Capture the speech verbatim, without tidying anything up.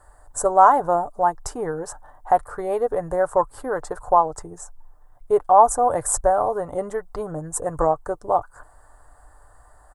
Saliva, like tears, had creative and therefore curative qualities. It also expelled and injured demons and brought good luck.